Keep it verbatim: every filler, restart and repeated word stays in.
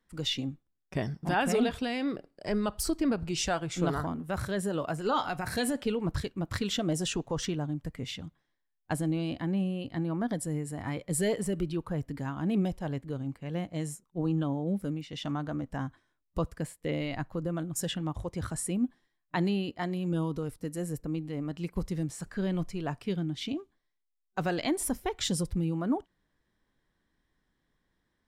מפגשים. כן, ואז okay. הולך להם, הם מבסוטים בפגישה הראשונה. נכון, ואחרי זה לא. אז לא, ואחרי זה כאילו מתחיל, מתחיל שם איזשהו קושי להרים את הקשר. אז אני, אני, אני אומרת, זה, זה, זה, זה בדיוק האתגר. אני מתה על אתגרים כאלה, as we know, ומי ששמע גם את הפודקאסט הקודם על נושא של מערכות יחסים, אני, אני מאוד אוהבת את זה, זה תמיד מדליק אותי ומסקרן אותי להכיר אנשים, אבל אין ספק שזאת מיומנות.